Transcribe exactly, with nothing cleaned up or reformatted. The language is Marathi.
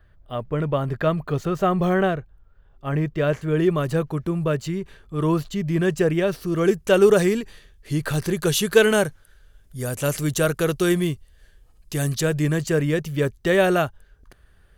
आपण बांधकाम कसं सांभाळणार आणि त्याच वेळी माझ्या कुटुंबाची रोजची दिनचर्या सुरळीत चालू राहील ही खात्री कशी करणार, याचाच विचार करतोय मी. त्यांच्या दिनचर्येत व्यत्यय आला